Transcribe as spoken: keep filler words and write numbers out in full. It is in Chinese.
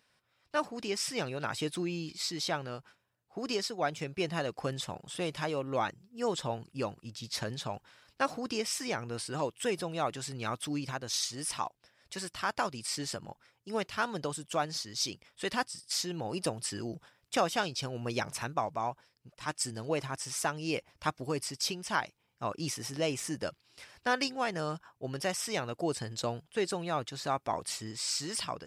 那蝴蝶饲养有哪些注意事项呢？蝴蝶是完全变态的昆虫，所以它有卵、幼虫、蛹以及成虫。那蝴蝶饲养的时候，最重要就是你要注意它的食草，就是它到底吃什么，因为它们都是专食性，所以它只吃某一种植物。就好像以前我们养蚕宝宝，它只能喂它吃桑叶，它不会吃青菜哦，意思是类似的。那另外呢，我们在饲养的过程中，最重要就是要保持食草的